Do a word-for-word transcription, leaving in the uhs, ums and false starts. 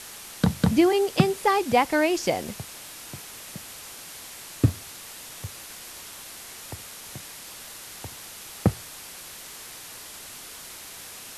Doing inside decoration.